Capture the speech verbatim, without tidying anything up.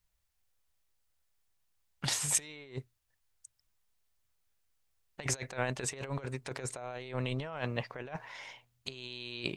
Sí, exactamente. Sí, era un gordito que estaba ahí, un niño en la escuela. Y